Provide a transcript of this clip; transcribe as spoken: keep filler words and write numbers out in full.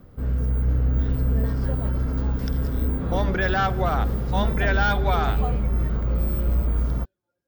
¡Hombre al agua! ¡Hombre al agua!